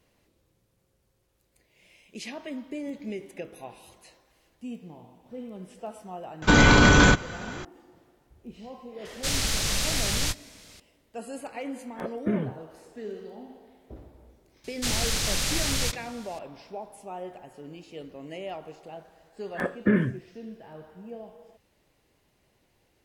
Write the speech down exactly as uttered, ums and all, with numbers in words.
Ich habe ein Bild mitgebracht. Dietmar, bring uns das mal an. Ich hoffe, ihr könnt es erkennen. Das ist eins meiner Urlaubsbilder. Bin mal spazieren gegangen, war im Schwarzwald, also nicht hier in der Nähe, aber ich glaube, sowas gibt es bestimmt auch hier.